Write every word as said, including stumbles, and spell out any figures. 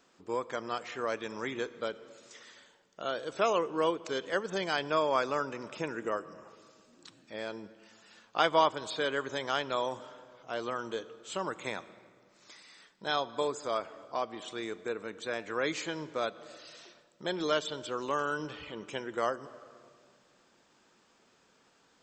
book. I'm not sure I didn't read it, but uh, a fellow wrote that everything I know I learned in kindergarten. And I've often said everything I know I learned at summer camp. Now, both are obviously a bit of exaggeration, but many lessons are learned in kindergarten.